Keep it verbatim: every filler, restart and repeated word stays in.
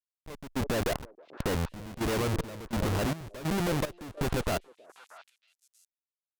ibadah dan dirawan selama tujuh hari bagi membaca surat.